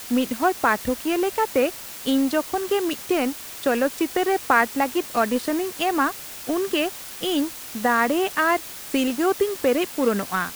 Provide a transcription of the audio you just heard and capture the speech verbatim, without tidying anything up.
ᱢᱤᱫ ᱦᱚᱲ ᱯᱟᱴᱷᱚᱠᱤᱭᱟᱹ ᱞᱮᱠᱟᱛᱮ, ᱤᱧ ᱡᱚᱠᱷᱚᱱ ᱜᱮ ᱢᱤᱫᱴᱟᱝ ᱪᱚᱞᱚᱛ ᱪᱤᱛᱟᱹᱨ ᱨᱮ ᱯᱟᱴᱷ ᱞᱟᱹᱜᱤᱫ ᱚᱰᱤᱥᱚᱱᱤᱧ ᱮᱢᱟ ᱩᱱᱜᱮ ᱤᱧ ᱫᱟᱲᱮ ᱟᱨ ᱥᱤᱞᱜᱟᱹᱣ ᱛᱤᱧ ᱯᱮᱨᱮᱡ ᱯᱩᱨᱚᱱᱚᱜᱼᱟ ᱾